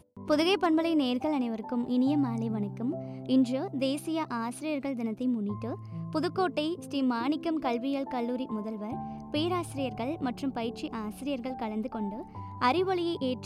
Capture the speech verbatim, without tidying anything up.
புதுகை பண்பலை நேயர்கள் அனைவருக்கும் இனிய மாலை வணக்கம். இன்று தேசிய ஆசிரியர்கள் தினத்தை முன்னிட்டு புதுக்கோட்டை ஸ்ரீ மாணிக்கம் கல்வியியல் கல்லூரி முதல்வர், பேராசிரியர்கள் மற்றும் பயிற்சி ஆசிரியர்கள் கலந்து கொண்டு அறிவொளியை ஏற்று